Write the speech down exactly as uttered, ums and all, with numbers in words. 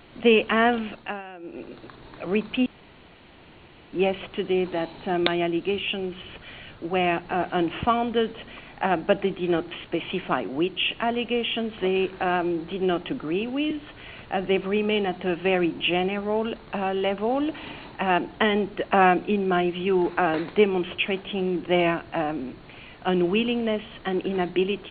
they have um, repeated yesterday that uh, my allegations were uh, unfounded, uh, but they did not specify which allegations they um, did not agree with. Uh, they've remained at a very general uh, level, um, and um, in my view, uh, demonstrating their um, unwillingness and inability